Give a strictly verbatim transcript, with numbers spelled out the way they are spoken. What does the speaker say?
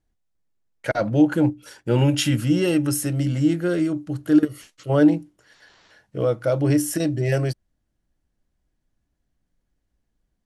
Acabou que eu eu não te vi, aí você me liga e eu por telefone eu acabo recebendo.